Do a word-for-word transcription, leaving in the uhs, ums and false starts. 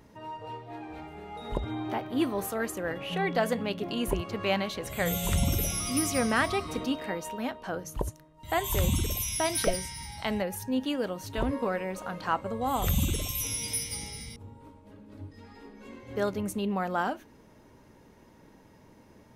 That evil sorcerer sure doesn't make it easy to banish his curse. Use your magic to decurse lampposts, fences, benches, and those sneaky little stone borders on top of the walls. Buildings need more love?